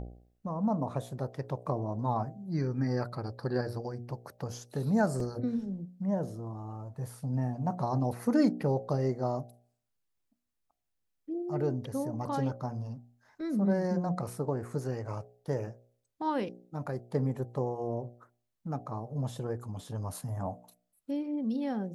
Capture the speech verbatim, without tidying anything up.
まあ、天橋立とかはまあ有名やからとりあえず置いとくとして、宮津、うん。宮津はですね、なんかあの古い教会がうん、あるんですよ、街教会。中に。うん、うん、それなんうん。かすごい風情があって、はい。なんか行ってみると、なんか面白いかもしれませんよ。えー、宮